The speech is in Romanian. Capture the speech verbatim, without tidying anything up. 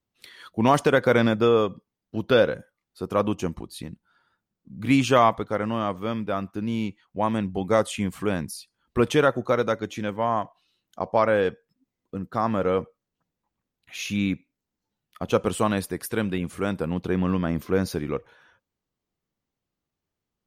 Cunoașterea care ne dă putere, să traducem puțin. Grija pe care noi avem de a întâlni oameni bogați și influenți. Plăcerea cu care dacă cineva apare în cameră și acea persoană este extrem de influentă, nu trăim în lumea influencerilor,